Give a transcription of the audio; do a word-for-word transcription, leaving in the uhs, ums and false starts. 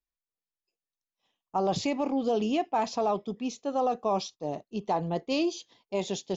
A la seva rodalia passa l'Autopista de la Costa i, tanmateix, és estació